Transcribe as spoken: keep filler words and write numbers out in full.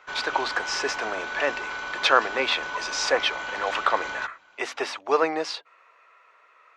Obstacles consistently impending, determination is essential in overcoming them. It's this willingness